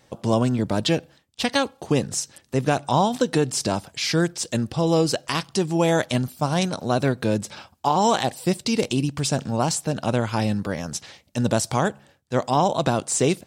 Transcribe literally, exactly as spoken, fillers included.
Blowing your budget? Check out Quince. They've got all the good stuff, shirts and polos, activewear, and fine leather goods, all at fifty to eighty percent less than other high-end brands. And the best part? They're all about safe,